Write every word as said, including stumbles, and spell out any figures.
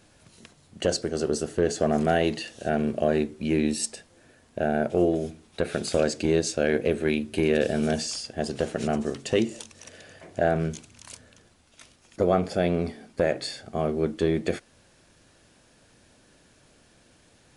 just because it was the first one I made, um, I used uh, all different size gears, so every gear in this has a different number of teeth. Um, the one thing that I would do different